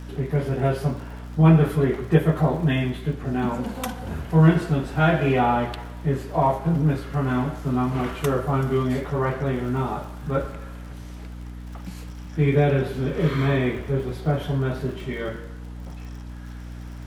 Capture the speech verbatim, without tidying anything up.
because it has some wonderfully difficult names to pronounce. For instance, Haggai is often mispronounced, and I'm not sure if I'm doing it correctly or not. But be that as it may, there's a special message here.